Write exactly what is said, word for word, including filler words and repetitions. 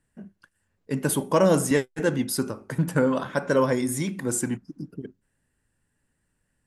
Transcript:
انت سكرها الزياده بيبسطك انت، حتى لو هيأذيك بس بيبسطك.